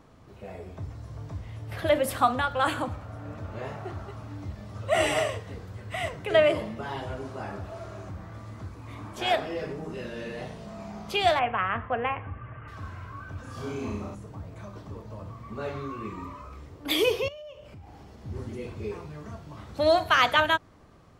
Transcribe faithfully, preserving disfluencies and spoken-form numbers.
ก็เลยไปซ้อมนอกรอบก็เลยไปบ้าเขาทุกวันชื่อไม่ได้พูดเลยนะชื่ออะไรบ้าคนแรกชื่อมายุรีหูป่าเจ้าน้